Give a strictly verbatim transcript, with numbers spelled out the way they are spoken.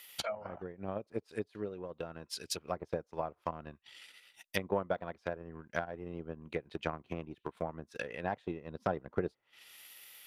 So uh, I agree. No, it's it's it's really well done. It's it's like I said, it's a lot of fun, and and going back and like I said, I didn't, even- I didn't even get into John Candy's performance, uh, and actually, and it's not even a criticism.